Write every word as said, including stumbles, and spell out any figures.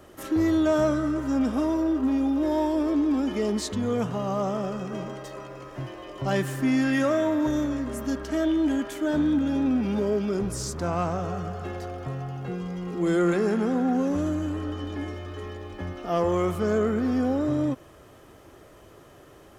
Feel love and hold me warm against your heart. I feel your words, the tender trembling moments start. We're in a world, our very own.